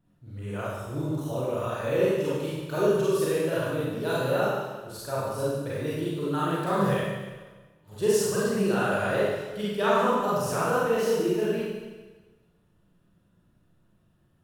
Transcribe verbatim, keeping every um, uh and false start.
मेरा खून खौल रहा है क्योंकि कल जो सिलेंडर हमें दिया गया उसका वज़न पहले की तुलना में कम है। मुझे समझ नहीं आ रहा है कि क्या हम अब ज़्यादा पैसे देकर भी